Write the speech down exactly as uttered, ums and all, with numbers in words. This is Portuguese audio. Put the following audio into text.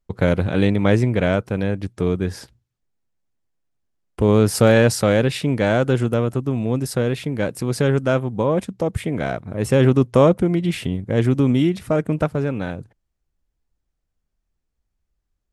Pô, cara, a Lene mais ingrata, né, de todas. Pô, só, é, só era xingado, ajudava todo mundo e só era xingado. Se você ajudava o bot, o top xingava. Aí você ajuda o top, o mid xinga. Ajuda o mid, fala que não tá fazendo nada.